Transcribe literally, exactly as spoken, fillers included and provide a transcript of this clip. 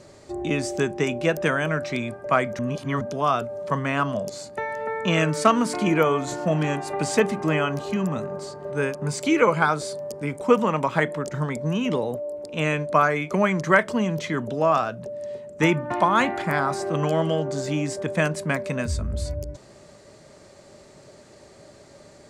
is that they get their energy by drinking your blood from mammals. And some mosquitoes home in specifically on humans. The mosquito has the equivalent of a hypodermic needle, and by going directly into your blood, they bypass the normal disease defense mechanisms.